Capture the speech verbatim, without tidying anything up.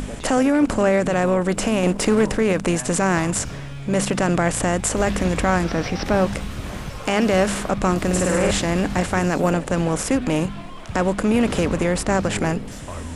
Tell your employer that I will retain two or three of these designs, Mister Dunbar said, selecting the drawings as he spoke. And if, upon consideration, I find that one of them will suit me, I will communicate with your establishment.